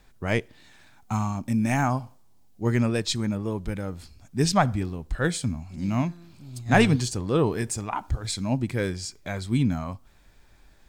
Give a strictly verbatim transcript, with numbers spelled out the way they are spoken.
right? Um, and now we're going to let you in a little bit of, this might be a little personal, you know? Yeah. Not even just a little, it's a lot personal because as we know,